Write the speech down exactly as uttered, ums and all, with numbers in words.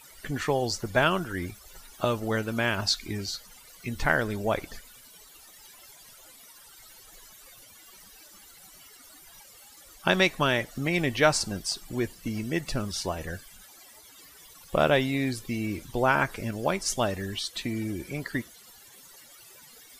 controls the boundary of where the mask is entirely white. I make my main adjustments with the midtone slider, but I use the black and white sliders to increase